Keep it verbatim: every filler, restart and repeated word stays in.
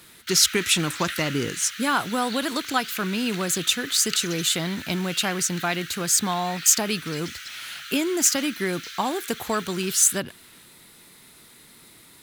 description of what that is. Yeah, well, what it looked like for me was a church situation in which I was invited to a small study group. In the study group, all of the core beliefs that